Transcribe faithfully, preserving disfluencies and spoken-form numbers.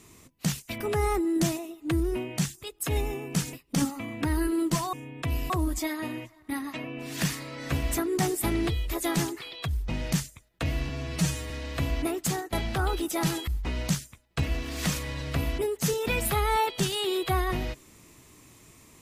달콤한 내 눈빛은 너만 보잖아. 전방산 미타전 날 쳐다보기 전 눈치를 살피다